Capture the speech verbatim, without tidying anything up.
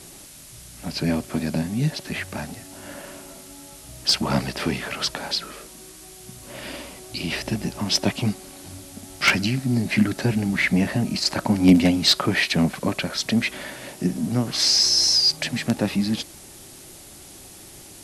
Na co ja odpowiadałem: jesteś, Panie. Słuchamy Twoich rozkazów. I wtedy on z takim przedziwnym, filuternym uśmiechem i z taką niebiańskością w oczach, z czymś, no, z czymś metafizycznym,